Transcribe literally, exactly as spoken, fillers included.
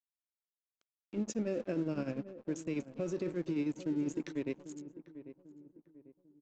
Intimate and Live received positive reviews from music critics.